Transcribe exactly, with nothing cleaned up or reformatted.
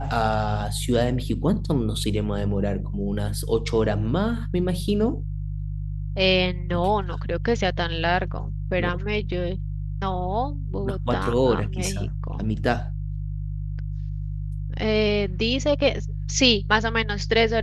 A Ciudad de México, ¿cuánto nos iremos a demorar? Como unas ocho horas más, me imagino. Eh, no, no creo que sea tan largo. No, Espérame, yo... No, unas Bogotá cuatro a horas quizá, a México. mitad. Eh, dice que sí, más o menos tres